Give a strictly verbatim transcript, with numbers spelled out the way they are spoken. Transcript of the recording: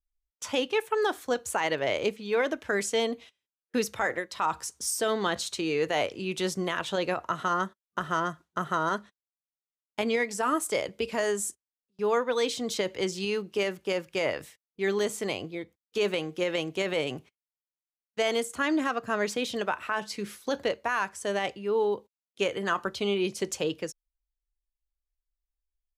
take it from the flip side of it. If you're the person whose partner talks so much to you that you just naturally go, uh-huh, uh-huh, uh-huh, and you're exhausted because your relationship is you give, give, give. You're listening, you're giving, giving, giving. Then it's time to have a conversation about how to flip it back so that you'll get an opportunity to take as